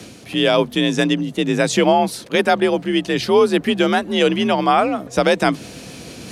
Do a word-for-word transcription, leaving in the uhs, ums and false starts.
puis à obtenir des indemnités, des assurances, rétablir au plus vite les choses et puis de maintenir une vie normale. Ça va être un